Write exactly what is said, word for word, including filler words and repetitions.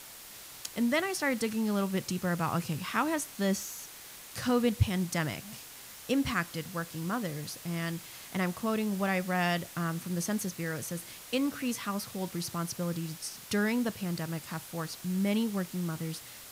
And then I started digging a little bit deeper about, okay, how has this COVID pandemic impacted working mothers? And and I'm quoting what I read um, from the Census Bureau. It says, increased household responsibilities during the pandemic have forced many working mothers